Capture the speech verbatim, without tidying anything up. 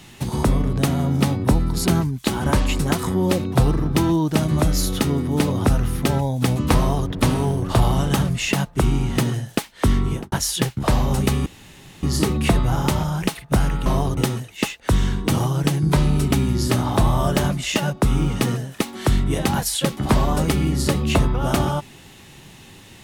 خوردم و بغزم ترک نخورد، پر بودم از تو و حرفام و باد برد. حالم شبیه یه عصر پاییزی که برگ برگادش داره میریزه. حالم شبیه یه عصر پاییزی که برگ